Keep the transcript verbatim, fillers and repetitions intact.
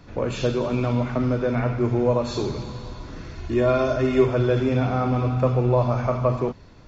وأشهد أن محمدا عبده ورسوله. يا أيها الذين آمنوا اتقوا الله حق تقاته